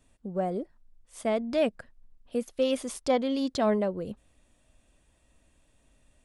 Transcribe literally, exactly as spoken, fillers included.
"Well," said Dick, his face steadily turned away.